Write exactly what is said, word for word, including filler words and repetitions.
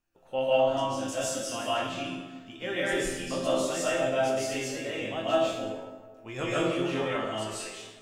Qualcomm's investments in five G, the areas most excited about space today, and much more. We hope you enjoy our conversation.